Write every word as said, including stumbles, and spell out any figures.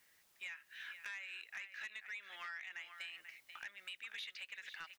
Yeah, I, I couldn't agree more, and I think, I mean, maybe we should take it as a compliment.